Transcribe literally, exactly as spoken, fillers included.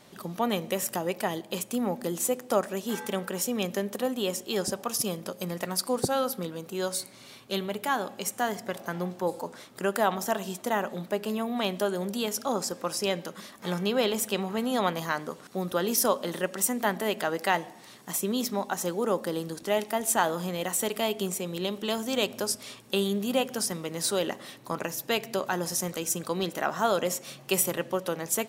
Componentes, Cabecal estimó que el sector registre un crecimiento entre el diez y doce por ciento en el transcurso de dos mil veintidós. El mercado está despertando un poco. Creo que vamos a registrar un pequeño aumento de un diez o doce por ciento en los niveles que hemos venido manejando, puntualizó el representante de Cabecal. Asimismo, aseguró que la industria del calzado genera cerca de quince mil empleos directos e indirectos en Venezuela, con respecto a los sesenta y cinco mil trabajadores que se reportó en el sector.